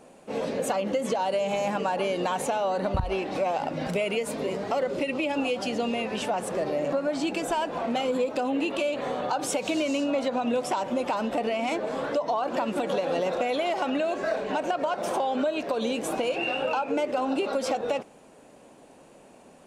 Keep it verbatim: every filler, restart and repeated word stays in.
Scientist जा रहे हैं हमारे नासा और हमारे वेरियस, और फिर भी हम ये चीज़ों में विश्वास कर रहे हैं। पवर जी के साथ मैं ये कहूँगी कि अब सेकेंड इनिंग में जब हम लोग साथ में काम कर रहे हैं तो और कंफर्ट लेवल है। पहले हम लोग मतलब बहुत फॉर्मल कोलीग्स थे, अब मैं कहूँगी कुछ हद तक